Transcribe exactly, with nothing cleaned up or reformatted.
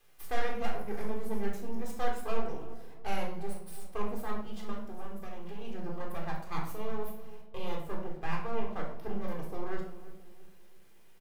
starting to get with your images and your team, just start slowly. And just focus on each month the ones that engage or the ones that have top sales, and focus that way and start putting them in the folders